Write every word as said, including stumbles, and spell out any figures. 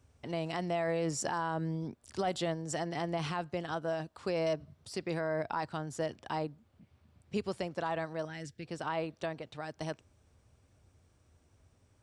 And there is um, legends, and, and there have been other queer superhero icons that I people think that I don't realize because I don't get to write the headline.